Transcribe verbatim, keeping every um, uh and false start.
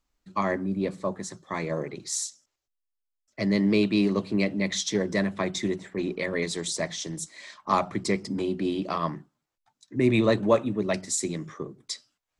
our media focus of priorities. And then maybe looking at next year, identify two to three areas or sections, uh, predict maybe, um, maybe like what you would like to see improved.